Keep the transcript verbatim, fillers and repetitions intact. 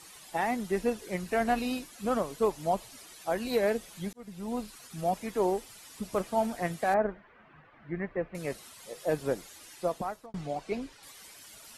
and this is internally, no, no, so earlier you could use Mockito to perform entire unit testing as, as well. So apart from mocking,